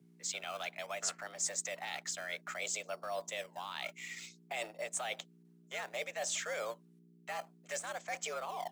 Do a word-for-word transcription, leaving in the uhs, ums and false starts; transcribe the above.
you know, like a white supremacist did X or a crazy liberal did Y. And it's like, yeah, maybe that's true. That does not affect you at all.